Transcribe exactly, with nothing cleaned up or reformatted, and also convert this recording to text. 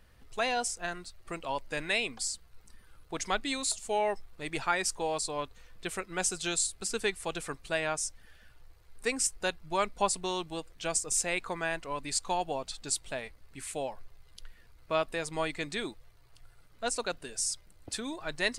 players and print out their names, which might be used for maybe high scores or different messages specific for different players. Things that weren't possible with just a say command or the scoreboard display before. But there's more you can do. Let's look at this. Two identical